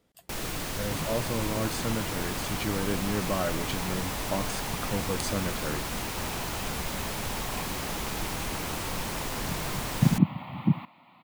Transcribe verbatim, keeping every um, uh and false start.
There is also a large cemetery situated nearby which is named Fox Covert Cemetery.